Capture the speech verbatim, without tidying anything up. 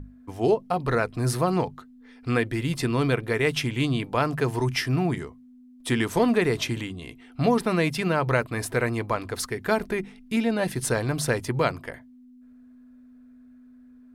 Во обратный звонок. Наберите номер горячей линии банка вручную. Телефон горячей линии можно найти на обратной стороне банковской карты или на официальном сайте банка.